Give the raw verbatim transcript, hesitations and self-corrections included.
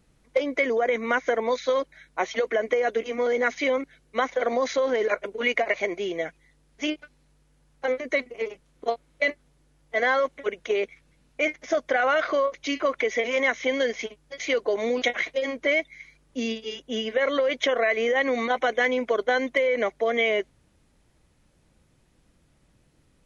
veinte lugares más hermosos, así lo plantea Turismo de Nación, más hermosos de la República Argentina. Sí, porque esos trabajos, chicos, que se viene haciendo en silencio con mucha gente y, y verlo hecho realidad en un mapa tan importante nos pone